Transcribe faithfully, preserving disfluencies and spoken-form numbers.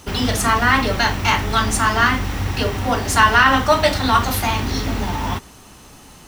ดีกับซาร่าเดี๋ยวแบบแอบงอนซาร่าเดี๋ยวบ่นซาร่าแล้วก็ไปทะเลาะกับแฟนอีกหมอ